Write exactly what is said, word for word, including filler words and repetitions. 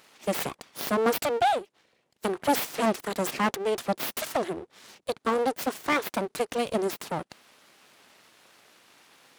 he said. So must it be. Then Chris felt that his heartbeat would stifle him. It pounded so fast and quickly in his throat.